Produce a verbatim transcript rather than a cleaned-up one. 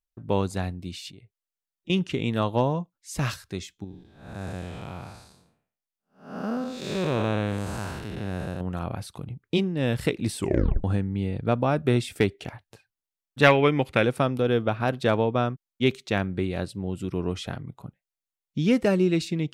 بازاندیشیه. این که این آقا سختش بود اون عوض کنیم. این خیلی سوال مهمیه و باید بهش فکر کرد. جوابای مختلف هم داره و هر جوابم یک جنبه از موضوع رو روشن میکنه. یه دلیلش اینه